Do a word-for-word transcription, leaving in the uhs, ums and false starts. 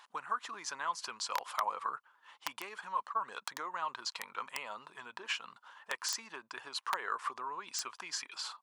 When Hercules announced himself, however, he gave him a permit to go round his kingdom and, in addition, acceded to his prayer for the release of Theseus.